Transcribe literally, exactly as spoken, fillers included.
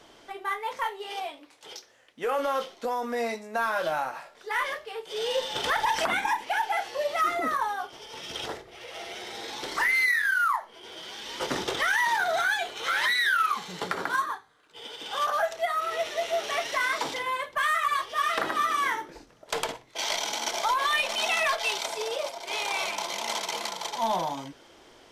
Permaneja bien. Yo no tomé nada. ¡Claro que sí! ¡Vas a tirar las cajas! ¡Cuidado! ¡Ah! ¡No! ¡Ay! ¡Ah! ¡Oh! ¡Oh, no! ¡Esto es un desastre! ¡Para! ¡Para! ¡Ay! ¡Mira lo que hiciste! Oh.